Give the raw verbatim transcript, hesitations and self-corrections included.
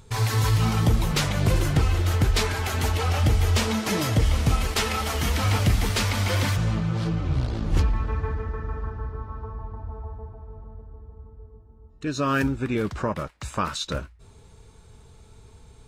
Design video product faster.